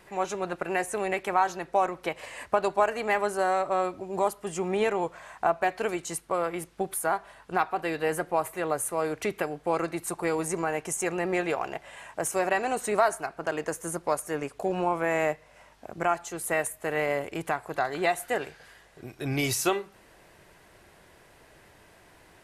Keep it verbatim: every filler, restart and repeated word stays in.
možemo da prenesemo i neke važne poruke. Pa da uporedim, evo, za gospođu Miru Petrović iz Pupsa napadaju da je zaposlila svoju čitavu porodicu koja uzima neke silne milione. Svojevremeno su i vas napadali da ste zaposlili kumove, braću, sestre i tako dalje. Jeste li? Nisam.